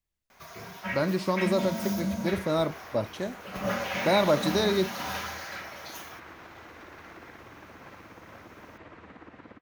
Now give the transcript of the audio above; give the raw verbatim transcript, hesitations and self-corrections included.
Bence şu anda zaten tek rakipleri Fenerbahçe. Fenerbahçe'de yet-